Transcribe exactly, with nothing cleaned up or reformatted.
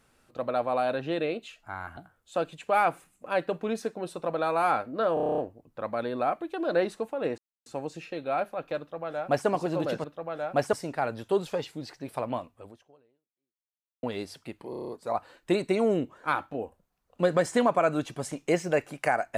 Eu trabalhava lá, era gerente. Ah. Só que, tipo, ah, ah, então por isso você começou a trabalhar lá? Não, eu trabalhei lá porque, mano, é isso que eu falei. Só você chegar e falar, quero trabalhar. Mas tem uma coisa do tipo, trabalhar. Mas assim, cara, de todos os fast foods que tem que falar, mano, eu vou escolher com esse, porque, pô, sei lá, tem, tem um... Ah, pô. Mas, mas tem uma parada do tipo assim, esse daqui, cara,